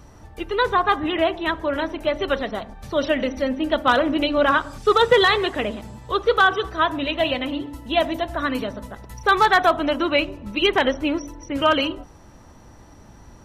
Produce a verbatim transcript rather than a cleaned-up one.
इतना ज्यादा भीड़ है कि यहाँ कोरोना से कैसे बचा जाए। सोशल डिस्टेंसिंग का पालन भी नहीं हो रहा। सुबह से लाइन में खड़े हैं, उसके बावजूद खाद मिलेगा या नहीं ये अभी तक कहा नहीं जा सकता। संवाददाता Upendra Dubey, V S R S news, Singrauli.